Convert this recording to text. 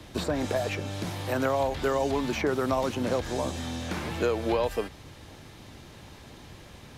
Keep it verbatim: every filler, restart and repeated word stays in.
the same passion, and they're all they're all willing to share their knowledge and to help to learn. The wealth of